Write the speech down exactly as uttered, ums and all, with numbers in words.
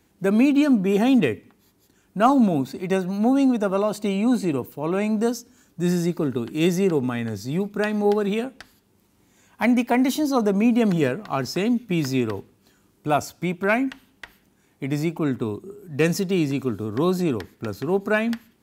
The medium behind it now moves, it is moving with a velocity u zero. Following this, this is equal to a zero minus u prime over here, and the conditions of the medium here are same, p zero plus p prime, it is equal to density is equal to rho zero plus rho prime,